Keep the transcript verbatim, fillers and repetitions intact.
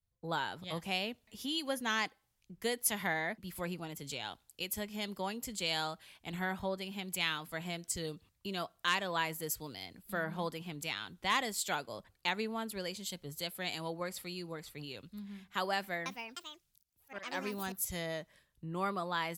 love, yes. okay? He was not good to her before he went into jail. It took him going to jail and her holding him down for him to, you know, idolize this woman for mm-hmm. holding him down. That is struggle. Everyone's relationship is different, and what works for you works for you. Mm-hmm. However, Ever. for Ever. everyone to normalize